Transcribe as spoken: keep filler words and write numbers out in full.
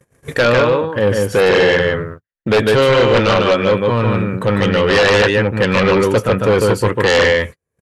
complicado, este, de hecho, bueno, hablando con, con mi novia, ella como que no le gusta tanto eso porque